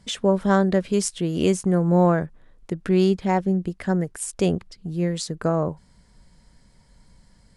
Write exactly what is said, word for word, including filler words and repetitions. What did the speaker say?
Wolfhound of history is no more, the breed having become extinct years ago.